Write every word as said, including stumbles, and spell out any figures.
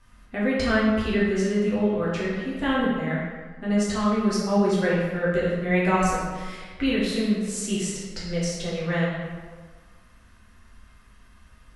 Every time Peter visited the old orchard, he found him there, and as Tommy was always ready for a bit of merry gossip, Peter soon ceased to miss Jenny Wren.